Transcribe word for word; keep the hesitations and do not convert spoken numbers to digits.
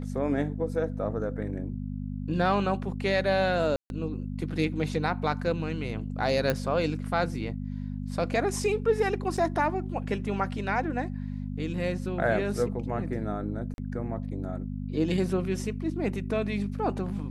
Só mesmo consertava, dependendo. Não, não, porque era. No, tipo, tinha que mexer na placa-mãe mesmo. Aí era só ele que fazia. Só que era simples e ele consertava, porque ele tinha um maquinário, né? Ele resolvia. É, precisa com maquinário, né? Tem que ter um maquinário. Ele resolvia simplesmente. Então eu disse, pronto,